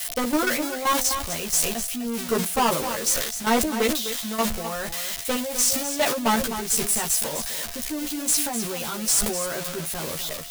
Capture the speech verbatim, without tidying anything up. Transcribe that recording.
There were in the last place a few good followers, neither rich nor poor, famous nor yet remarkably successful, with whom he was friendly on the score of good fellowship.